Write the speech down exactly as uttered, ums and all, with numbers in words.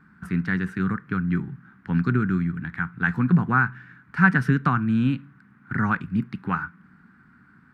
ตัดสินใจจะซื้อรถยนต์อยู่ผมก็ดูดูอยู่นะครับหลายคนก็บอกว่าถ้าจะซื้อตอนนี้รออีกนิดดีกว่า